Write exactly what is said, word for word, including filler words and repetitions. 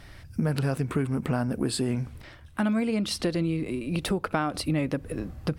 mental health improvement plan that we're seeing. And I'm really interested in you. You talk about, you know, the the